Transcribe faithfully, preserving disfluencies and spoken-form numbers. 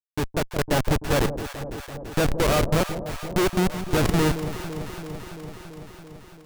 प्रकाशित गरे जसको अर्थ केही जसले